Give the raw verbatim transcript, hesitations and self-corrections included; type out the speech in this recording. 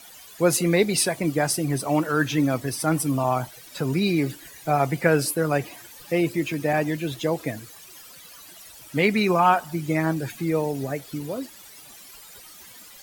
was he maybe second-guessing his own urging of his sons-in-law to leave uh, because they're like, hey, future dad, you're just joking. Maybe Lot began to feel like he was